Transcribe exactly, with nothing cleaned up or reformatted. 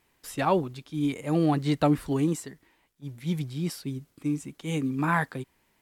social, de que é uma digital influencer e vive disso e tem isso aqui, marca.